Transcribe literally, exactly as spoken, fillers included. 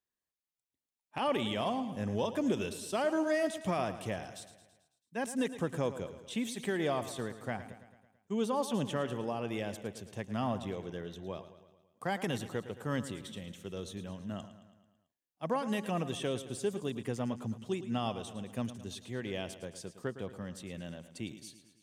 Howdy, y'all, and welcome to the Cyber Ranch Podcast. That's Nick Percoco, Chief Security Officer at Kraken, who is also in charge of a lot of the aspects of technology over there as well. Kraken is a cryptocurrency exchange, for those who don't know. I brought Nick onto the show specifically because I'm a complete novice when it comes to the security aspects of cryptocurrency and N F Ts.